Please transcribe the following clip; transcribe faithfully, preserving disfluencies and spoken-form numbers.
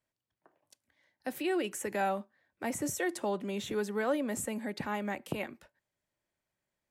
A few weeks ago, my sister told me she was really missing her time at camp.